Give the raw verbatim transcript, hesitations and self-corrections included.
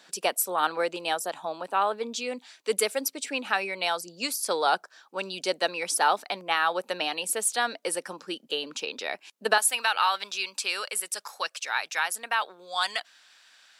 to get salon-worthy nails at home with Olive and June, the difference between how your nails used to look when you did them yourself and now with the Mani system is a complete game changer. The best thing about Olive and June too is it's a quick dry. It dries in about one